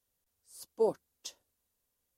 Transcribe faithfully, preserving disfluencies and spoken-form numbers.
sport